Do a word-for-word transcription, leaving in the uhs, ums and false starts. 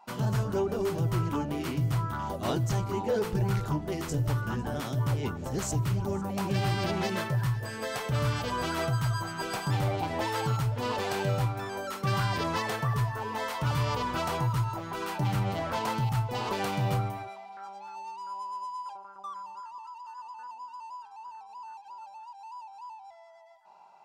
لو لو لو ما بيروني أنت كجبر لكم نتفقنا تسكيروني